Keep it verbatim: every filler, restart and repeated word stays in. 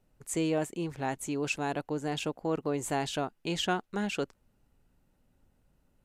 Célja az inflációs várakozások horgonyzása és a másod